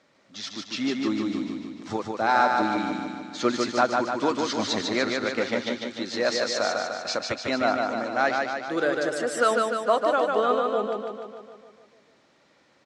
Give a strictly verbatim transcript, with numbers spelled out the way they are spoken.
discutido e votado e solicitado por todos os conselheiros para que a gente fizesse essa, essa pequena homenagem. Durante a sessão, Walter Albano